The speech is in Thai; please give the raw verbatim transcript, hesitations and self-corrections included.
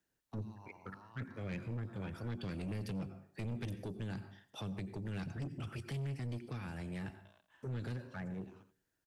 อ๋อมาจอยเข้ามาจอยเข้ามาจอยเรื่อยๆจนแบบเฮ้ยมันเป็นกลุ่มนึงละพอมันเป็นกลุ่มนึงละเฮ้ยเราไปเต้นด้วยกันดีกว่าอะไรเงี้ยพวกมันก็จะไป